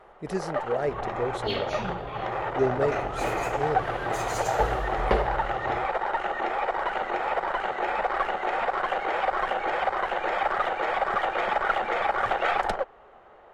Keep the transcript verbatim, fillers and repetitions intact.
It isn't right to go so long. You'll make yourself ill.